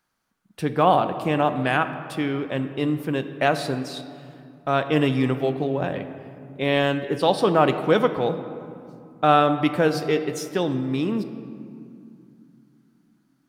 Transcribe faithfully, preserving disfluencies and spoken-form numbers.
to God. It cannot map to an infinite essence uh, in a univocal way. And it's also not equivocal um, because it, it still means